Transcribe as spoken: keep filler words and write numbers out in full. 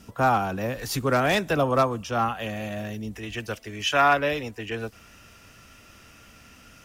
locale. Sicuramente lavoravo già eh, in intelligenza artificiale, in intelligenza